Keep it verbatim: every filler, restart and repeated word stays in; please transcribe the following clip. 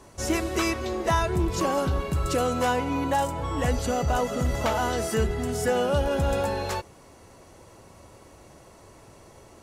Sim tim đang chờ, chờ ngày nắng lên cho bao hương hoa rực rỡ.